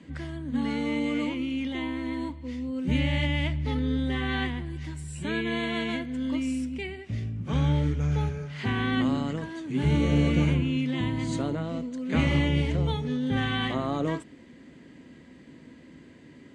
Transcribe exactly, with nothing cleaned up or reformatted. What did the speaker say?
Leila, Leila, Malot viedä, sanat kautta, malot